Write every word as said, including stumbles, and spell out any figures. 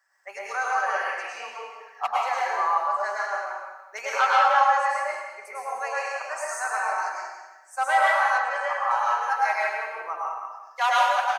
लेकिन पूरा अब लेकिन अब इसमें होगा ये समय बनाना समय बनाना क्या